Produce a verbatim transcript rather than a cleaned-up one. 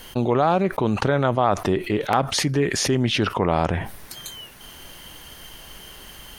Angolare con tre navate e abside semicircolare.